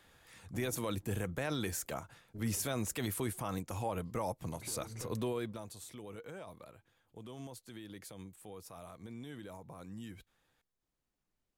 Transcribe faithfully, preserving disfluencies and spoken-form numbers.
Dels var lite rebelliska. Vi svenskar, vi får ju fan inte ha det bra på något sätt. Och då ibland så slår det över. Och då måste vi liksom få så här, men nu vill jag bara njut.